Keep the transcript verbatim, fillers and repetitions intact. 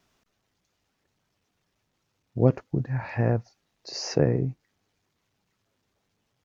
What would I have to say?